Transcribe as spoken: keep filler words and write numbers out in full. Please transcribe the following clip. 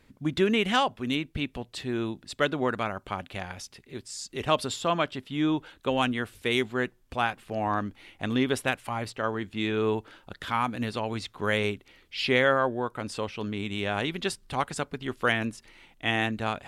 We do need help. We need people to spread the word about our podcast. It's It helps us so much if you go on your favorite platform and leave us that five-star review. A comment is always great. Share our work on social media. Even just talk us up with your friends and uh,